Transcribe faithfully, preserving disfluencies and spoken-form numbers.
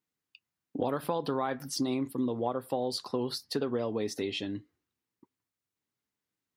Waterfall derived its name from the waterfalls close to the railway station.